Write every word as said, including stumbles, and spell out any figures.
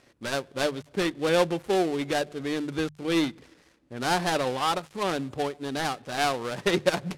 That, that was picked well before we got to the end of this week. And I had a lot of fun pointing it out to Al Ray, I